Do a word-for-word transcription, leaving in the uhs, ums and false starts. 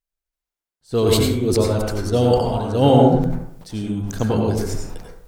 So he was left to his own, on his own to come up with